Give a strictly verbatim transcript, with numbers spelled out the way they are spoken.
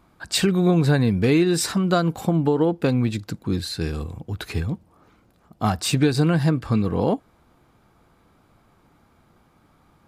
칠구공사님 매일 삼 단 콤보로 백뮤직 듣고 있어요. 어떻게 해요? 아, 집에서는 핸폰으로.